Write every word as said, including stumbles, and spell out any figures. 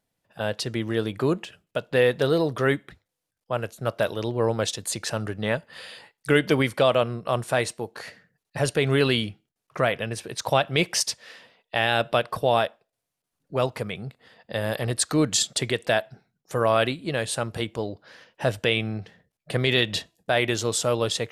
uh, to be really good. But the the little group, one, it's not that little, we're almost at six hundred now, group that we've got on, on Facebook has been really great, and it's it's quite mixed, uh, but quite welcoming, uh, and it's good to get that variety. You know, some people have been committed betas or solo